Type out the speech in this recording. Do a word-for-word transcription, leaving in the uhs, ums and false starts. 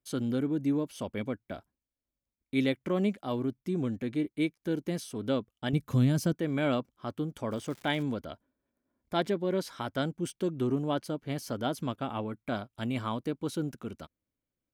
संदर्भ दिवप सोंपें पडटा. इलॅक्ट्रॉनिक आवृत्ती म्हणटकीर एक तर तें सोदप आनी खंय आसा तें मेळप हातूंत थोडोसो टायम वता. ताच्या परस हातांत पुस्तक धरून वाचप हें सदांच म्हाका आवडटा आनी हांव तें पसंत करतां.